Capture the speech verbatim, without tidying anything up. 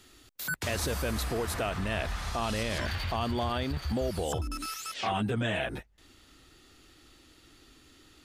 S F M Sports dot net. On air, online, mobile, on demand.